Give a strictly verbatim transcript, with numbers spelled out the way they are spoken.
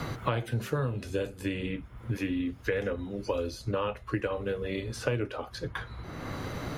I confirmed that the the venom was not predominantly cytotoxic.